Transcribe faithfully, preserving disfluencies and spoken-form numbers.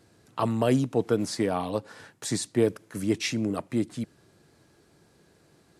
a mají potenciál přispět k většímu napětí.